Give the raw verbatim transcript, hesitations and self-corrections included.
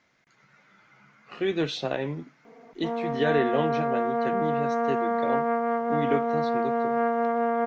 Rudelsheim étudia les langues germaniques à l'université de Gand où il obtint son doctorat.